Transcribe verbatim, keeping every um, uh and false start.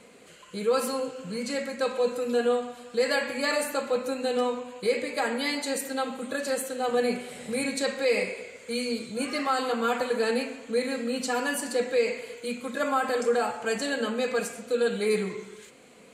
ఈరోజు బీజేపీతో పొత్తుందనో లేదా టీఆర్ఎస్తో పొత్తుందనో ఏపీకి అన్యాయం చేస్తున్నాం కుట్ర చేస్తున్నామని మీరు చెప్పే ఈ నీతి మాలిన మాటలు గాని మీరు మీ ఛానల్స్ చెప్పే ఈ కుట్ర మాటలు కూడా ప్రజలు నమ్మే పరిస్థితుల్లో లేరు.